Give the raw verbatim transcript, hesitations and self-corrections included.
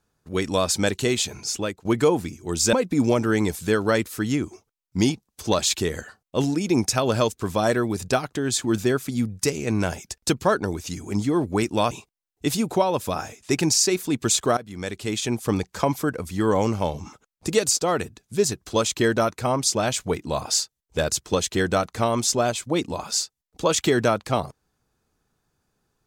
Weight loss medications like Wegovy or Zepbound might be wondering if they're right for you. Meet PlushCare, a leading telehealth provider with doctors who are there for you day and night to partner with you in your weight loss. If you qualify, they can safely prescribe you medication from the comfort of your own home. To get started, visit plushcare.com slash weight loss. That's plushcare.com slash weight loss. plushcare dot com.